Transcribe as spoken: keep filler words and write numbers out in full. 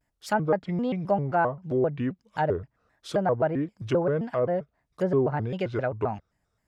सानजाथिंनि गंगा ब'द्वीप आरो सोनाबारि जौयेन आरो गोजौ हानि गेजेराव दं।